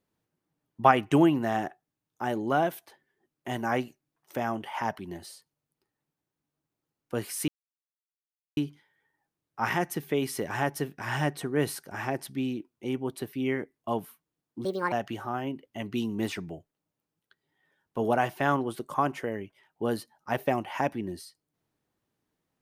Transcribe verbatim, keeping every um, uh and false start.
by doing that, I left and I found happiness. But see, I had to face it. I had to I had to risk. I had to be able to fear of leaving that behind and being miserable. But what I found was the contrary, was I found happiness.